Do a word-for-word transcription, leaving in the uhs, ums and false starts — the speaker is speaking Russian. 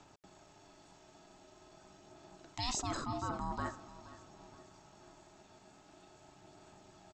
Песня Хабба-Бубба.